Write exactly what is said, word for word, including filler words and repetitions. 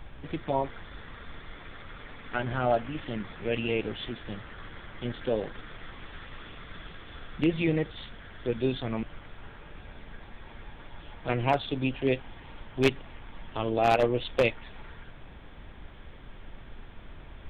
pump and have a decent radiator system installed. These units produce an and has to be treated with a lot of respect.